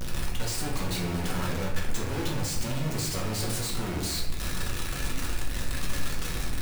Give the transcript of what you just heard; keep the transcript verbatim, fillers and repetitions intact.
I still continued, however, to hold and study the studies of the schools.